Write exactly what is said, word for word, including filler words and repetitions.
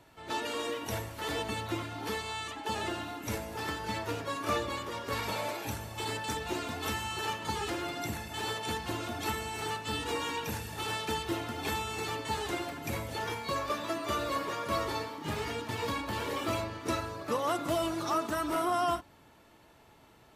Dua kol adama